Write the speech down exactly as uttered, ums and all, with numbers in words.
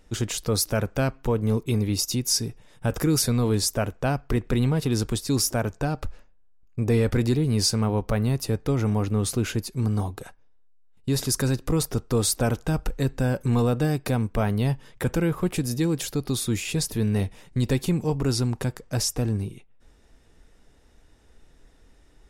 Слышать, что стартап поднял инвестиции, открылся новый стартап, предприниматель запустил стартап, да и определений самого понятия тоже можно услышать много. Если сказать просто, то стартап – это молодая компания, которая хочет сделать что-то существенное не таким образом, как остальные.